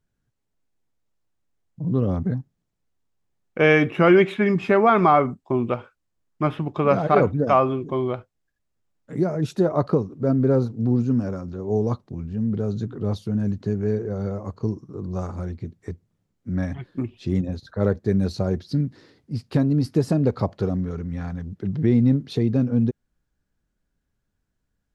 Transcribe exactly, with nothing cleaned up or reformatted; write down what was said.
Olur abi. Ee, söylemek istediğin bir şey var mı abi bu konuda? Nasıl bu kadar Ya yok sakin ya. kaldığın konuda? Ya işte akıl. Ben biraz burcum herhalde. Oğlak burcum. Birazcık rasyonelite ve e, akılla hareket etme şeyine, karakterine sahipsin. İ- Kendim istesem de kaptıramıyorum yani. Be- Beynim şeyden önde